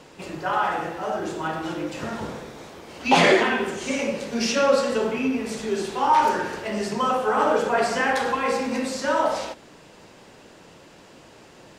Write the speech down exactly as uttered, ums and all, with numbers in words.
to die that others might live eternally. He's the kind of king who shows his obedience to his Father and his love for others by sacrificing himself.